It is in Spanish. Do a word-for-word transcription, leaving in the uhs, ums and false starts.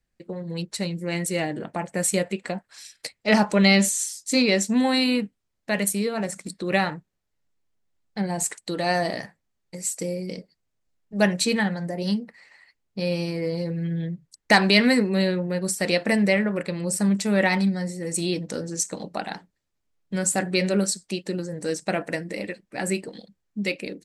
como mucha influencia de la parte asiática. El japonés, sí, es muy parecido a la escritura, a la escritura, este, bueno, china, el mandarín. Eh, También me, me, me gustaría aprenderlo porque me gusta mucho ver animes y así, entonces como para no estar viendo los subtítulos, entonces para aprender así como de que